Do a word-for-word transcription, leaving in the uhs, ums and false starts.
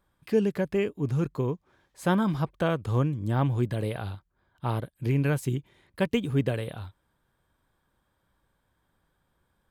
ᱤᱠᱟᱹ ᱞᱮᱠᱟᱛᱮ, ᱩᱫᱷᱟᱹᱨ ᱠᱚ ᱥᱟᱱᱟᱢ ᱦᱟᱯᱛᱟ ᱫᱷᱚᱱ ᱧᱟᱢ ᱦᱩᱭ ᱫᱟᱲᱮᱭᱟᱜᱼᱟ, ᱟᱨ ᱨᱤᱱ ᱨᱟᱥᱤ ᱠᱟᱹᱴᱤᱡ ᱦᱩᱭ ᱫᱟᱲᱮᱭᱟᱜᱼᱟ ᱾